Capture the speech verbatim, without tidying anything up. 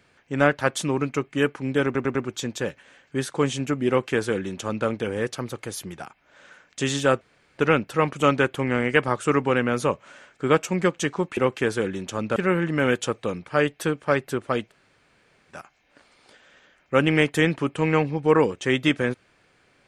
이날 다친 오른쪽 귀에 붕대를 붙인 채 위스콘신주 미러키에서 열린 전당대회에 참석했습니다. 지지자들은 트럼프 전 대통령에게 박수를 보내면서 그가 총격 직후 미러키에서 열린 전당대회를 흘리며 외쳤던 파이트 파이트 파이트입니다. 러닝메이트인 부통령 후보로 제이디 벤스